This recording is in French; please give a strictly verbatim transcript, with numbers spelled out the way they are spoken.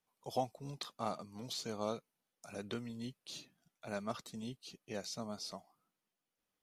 Rencontres à Montserrat, à la Dominique, à la Martinique et à Saint-Vincent.